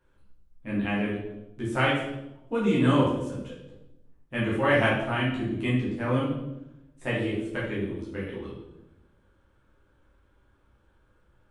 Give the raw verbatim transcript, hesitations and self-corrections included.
and added, "Besides, what do you know of the subject?" And before I had time to begin to tell him, said he expected it was very little.